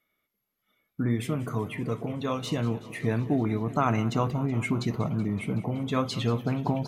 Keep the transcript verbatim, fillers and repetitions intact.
旅顺口区的公交线路全部由大连交通运输集团旅顺公交汽车分公司